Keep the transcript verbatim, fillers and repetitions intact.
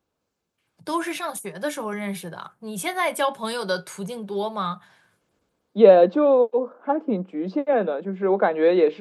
都是上学的时候认识的。你现在交朋友的途径多吗？也就还挺局限的，就是我感觉也是。